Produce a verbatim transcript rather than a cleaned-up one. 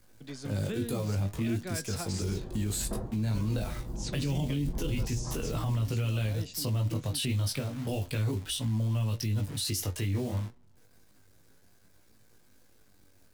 eh, utöver det här politiska som du just nämnde. Jag har väl inte riktigt hamnat i det här läget som väntar på att Kina ska braka ihop, som många har varit inne på de sista tio åren.